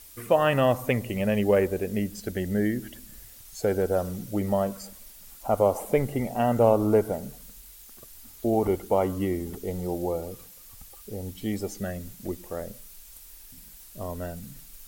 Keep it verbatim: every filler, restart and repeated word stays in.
refine our thinking in any way that it needs to be moved, so that um, we might have our thinking and our living ordered by you in your word. In Jesus' name we pray. Amen.